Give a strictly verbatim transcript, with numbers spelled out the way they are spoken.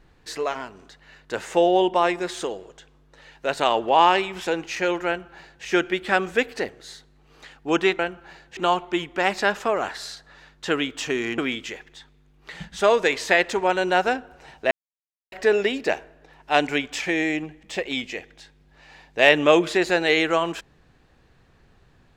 this land to fall by the sword, that our wives and children should become victims? Would it not be better for us to return to Egypt? So they said to one another, let's elect a leader and return to Egypt. Then Moses and Aaron